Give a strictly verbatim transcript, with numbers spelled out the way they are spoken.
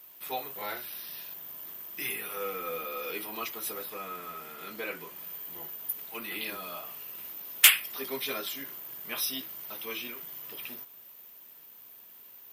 forme. Ouais. Et, euh, et vraiment, je pense que ça va être un, un bel album. Bon. On est euh, très confiants là-dessus. Merci à toi, Gilles, pour tout.